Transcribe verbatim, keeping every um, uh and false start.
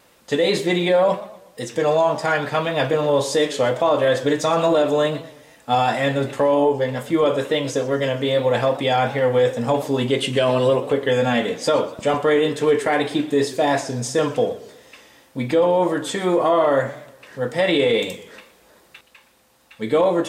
Today's video, it's been a long time coming. I've been a little sick, so I apologize, but it's on the leveling uh, and the probe and a few other things that we're going to be able to help you out here with and hopefully get you going a little quicker than I did. So, jump right into it. Try to keep this fast and simple. We go over to our Repetier. We go over to